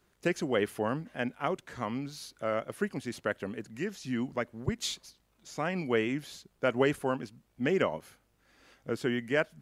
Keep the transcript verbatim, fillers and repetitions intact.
takes a waveform, and out comes uh, a frequency spectrum. It gives you like which sine waves that waveform is made of. Uh, so you get